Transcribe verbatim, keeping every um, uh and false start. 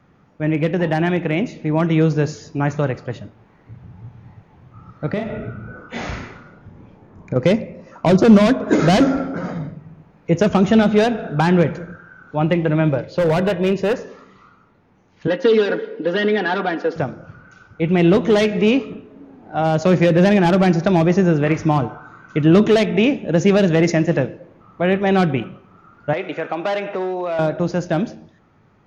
when we get to the dynamic range, we want to use this noise floor expression. Okay? Okay? Also note that it's a function of your bandwidth. One thing to remember. So what that means is, let's say you are designing a narrowband system. It may look like the, uh, so if you are designing a narrowband system, obviously this is very small. It will look like the receiver is very sensitive, but it may not be, right? If you are comparing two, uh, two systems,